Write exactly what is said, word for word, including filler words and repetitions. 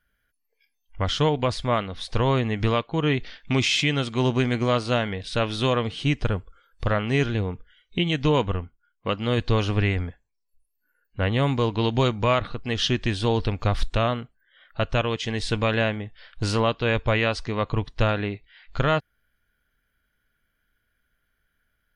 Вошел Басманов, стройный, белокурый мужчина с голубыми глазами, со взором хитрым, пронырливым и недобрым в одно и то же время. На нем был голубой бархатный, шитый золотом кафтан, отороченный соболями, с золотой опояской вокруг талии, красный